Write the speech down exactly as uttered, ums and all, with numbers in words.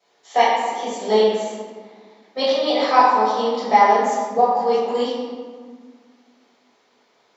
affects his legs, making it hard for him to balance, walk quickly,